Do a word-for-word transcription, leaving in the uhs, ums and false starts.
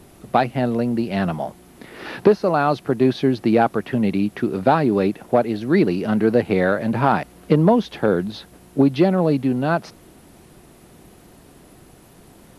by handling the animal. This allows producers the opportunity to evaluate what is really under the hair and hide. In most herds, we generally do not